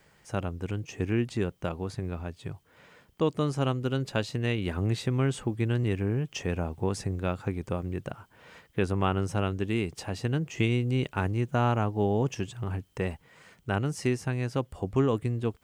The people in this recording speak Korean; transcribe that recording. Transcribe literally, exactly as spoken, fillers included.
사람들은 죄를 지었다고 생각하죠. 또 어떤 사람들은 자신의 양심을 속이는 일을 죄라고 생각하기도 합니다. 그래서 많은 사람들이 자신은 죄인이 아니다라고 주장할 때 나는 세상에서 법을 어긴 적도